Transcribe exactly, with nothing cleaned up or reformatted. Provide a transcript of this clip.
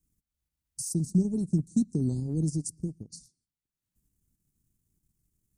Since nobody can keep the law, what is its purpose?